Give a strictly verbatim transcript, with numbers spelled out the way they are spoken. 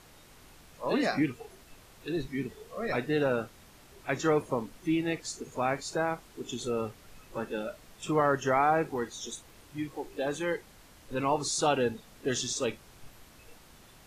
Oh it yeah, is beautiful. It is beautiful. Oh yeah. I did a, I drove from Phoenix to Flagstaff, which is a like a two-hour drive where it's just beautiful desert. And then all of a sudden, there's just like